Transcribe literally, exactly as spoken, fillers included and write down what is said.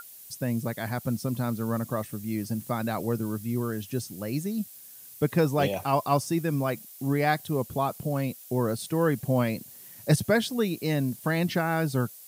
things. Like I happen sometimes to run across reviews and find out where the reviewer is just lazy, because like yeah. I'll, I'll see them like react to a plot point or a story point, especially in franchise or